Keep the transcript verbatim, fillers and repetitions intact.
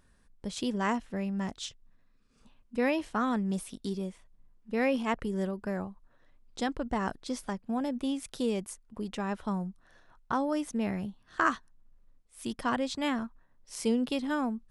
but she laughed very much. Very fond, Missy Edith. Very happy little girl. Jump about just like one of these kids we drive home. Always merry. Ha! See cottage now. Soon get home.